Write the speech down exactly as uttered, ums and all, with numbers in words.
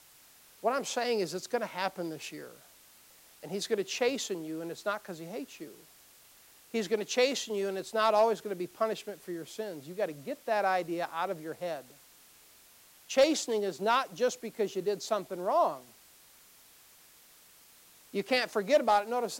What I'm saying is it's going to happen this year. And he's going to chasten you, and it's not because he hates you. He's going to chasten you, and it's not always going to be punishment for your sins. You've got to get that idea out of your head. Chastening is not just because you did something wrong. You can't forget about it. Notice